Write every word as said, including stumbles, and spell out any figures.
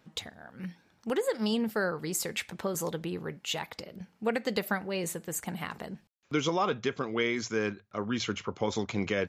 term. What does it mean for a research proposal to be rejected? What are the different ways that this can happen? There's a lot of different ways that a research proposal can get